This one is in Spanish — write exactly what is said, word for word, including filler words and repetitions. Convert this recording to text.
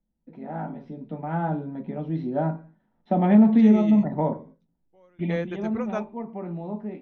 que, ah, me siento mal, me quiero suicidar. O sea, más bien lo estoy llevando Sí, mejor. Y lo porque estoy te estoy llevando mejor preguntando, por, por el modo que